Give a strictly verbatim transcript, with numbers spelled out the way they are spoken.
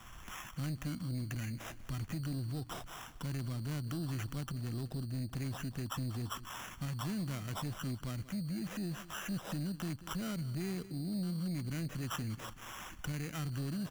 Anti-imigranți. Partidul Vox, care va avea douăzeci și patru de locuri din trei sute cincizeci. Agenda acestui partid este susținută chiar de unul imigranți recenți, care ar dori